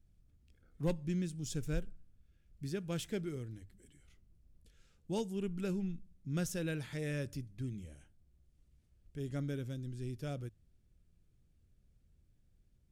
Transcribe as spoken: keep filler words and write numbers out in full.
Rabbimiz bu sefer bize başka bir örnek veriyor. وَضْرِبْ لَهُمْ مَسَلَ الْحَيَاةِ الدُّنْيَا. Peygamber Efendimiz'e hitap et.